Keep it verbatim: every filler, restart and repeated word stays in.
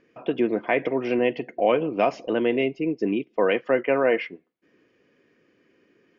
adapted using hydrogenated oil, thus eliminating the need for refrigeration.